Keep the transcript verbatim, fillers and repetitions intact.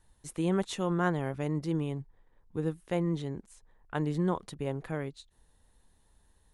is the immature manner of Endymion with a vengeance, and is not to be encouraged.